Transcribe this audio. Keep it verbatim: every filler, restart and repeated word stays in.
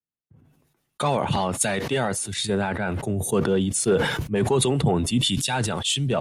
高尔号在第二次世界大战共获得一次美国总统集体嘉奖勋表